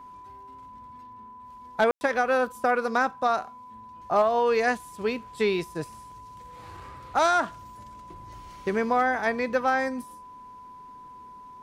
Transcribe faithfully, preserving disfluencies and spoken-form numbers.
I wish I got it at the start of the map, but... Oh, yes, sweet Jesus. Ah! Give me more. I need divines.